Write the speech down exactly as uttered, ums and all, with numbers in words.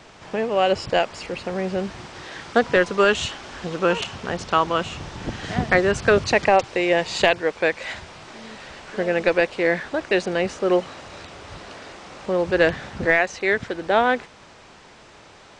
We have a lot of steps for some reason. Look, there's a bush. There's a bush. Nice tall bush. Yeah. Alright, let's go check out the uh, shed real quick. We're going to go back here. Look, there's a nice little, little bit of grass here for the dog.